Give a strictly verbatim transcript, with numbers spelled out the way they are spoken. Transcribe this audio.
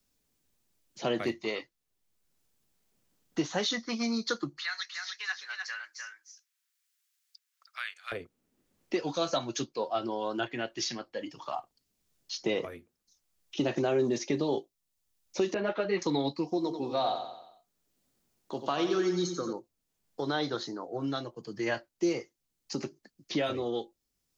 されてて、はい、で最終的にちょっとピアノ気づけなくなっちゃうんです。はいはい。でお母さんもちょっとあの亡くなってしまったりとかして、はい、弾けなくなるんですけど、そういった中でその男の子がこうバイオリニストの同い年の女の子と出会って、ちょっとピアノを